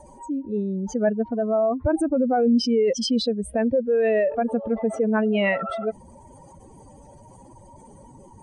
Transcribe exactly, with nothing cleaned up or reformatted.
i mi się bardzo podobało. Bardzo podobały mi się dzisiejsze występy, były bardzo profesjonalnie przygotowane.